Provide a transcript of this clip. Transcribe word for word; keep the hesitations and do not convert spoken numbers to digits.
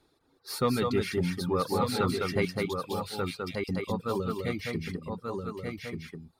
Some editions were also taken to other locations.